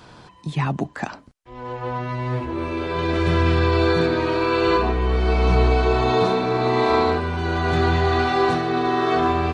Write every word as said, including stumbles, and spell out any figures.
jabuka.